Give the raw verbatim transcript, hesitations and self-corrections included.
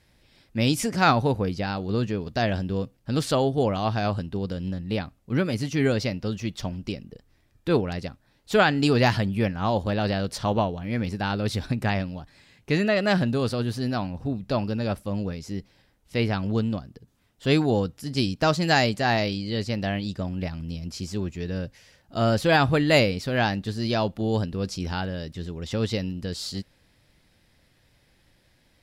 每一次开完会回家，我都觉得我带了很多很多收获，然后还有很多的能量。我觉得每次去热线都是去充电的。对我来讲，虽然离我家很远，然后我回到家都超爆晚，因为每次大家都喜欢开很晚。可是那个那很多的时候，就是那种互动跟那个氛围是非常温暖的。所以我自己到现在在热线担任义工两年，其实我觉得，呃，虽然会累，虽然就是要播很多其他的，就是我的休闲的时。